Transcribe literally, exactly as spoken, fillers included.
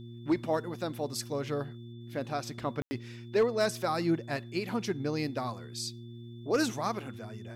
We partner with them, full disclosure. Fantastic company. They were last valued at eight hundred million dollars. What is Robinhood valued at?